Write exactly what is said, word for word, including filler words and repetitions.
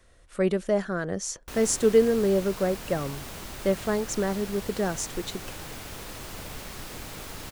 Freed of their harness, they stood in the lee of a great gum, their flanks matted with the dust which had